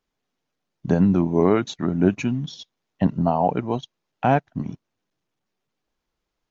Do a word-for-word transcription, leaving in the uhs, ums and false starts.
Then the world's religions, and now it was alchemy.